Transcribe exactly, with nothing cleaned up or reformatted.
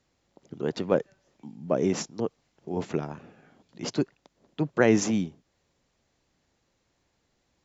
no actually but but it's not worth lah it's too too pricey